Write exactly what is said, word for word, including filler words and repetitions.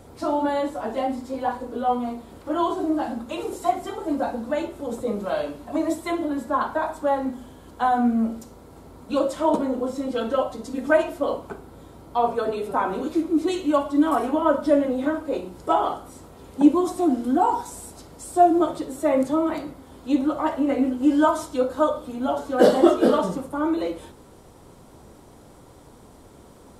traumas, identity, lack of belonging, but also things like, the, even simple things like the grateful syndrome. I mean, as simple as that. That's when um, you're told when, as soon as you're adopted to be grateful of your new family, which you completely often are. You are genuinely happy, but you've also lost so much at the same time. You've, you know, you, you lost your culture, you lost your identity, you lost your family.